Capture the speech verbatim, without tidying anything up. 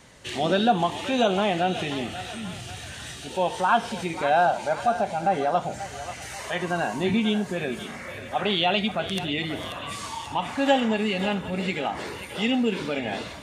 முதல்ல மக்குகள்னா என்னன்னு தெரியும். இப்போ பிளாஸ்டிக் இருக்க வெப்பத்தை கண்டா இலகும், ரைட்டு தானே? நெகிழின்னு பேர் இருக்கு, அப்படியே இலகி பற்றிட்டு எரியும். மக்குதல்ங்கிறது என்னன்னு புரிஞ்சுக்கலாம். இரும்பு இருக்கு பாருங்க,